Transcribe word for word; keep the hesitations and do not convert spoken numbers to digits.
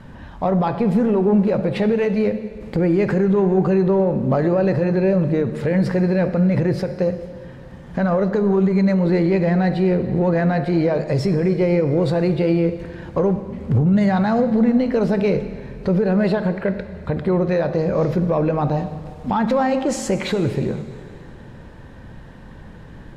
और बाकी फिर लोगों की अपेक्षा भी रहती है तो भाई ये खरीदो वो खरीदो, बाजू वाले खरीद रहे हैं, उनके फ्रेंड्स खरीद रहे हैं, अपन नहीं खरीद सकते, है ना। औरत कभी बोलती कि नहीं मुझे ये गहना चाहिए, वो गहना चाहिए, या ऐसी घड़ी चाहिए, वो साड़ी चाहिए, और वो घूमने जाना है वो पूरी नहीं कर सके तो फिर हमेशा खटखट खटके उड़ते जाते हैं और फिर प्रॉब्लम आता है। पांचवा है कि सेक्सुअल फेलियर।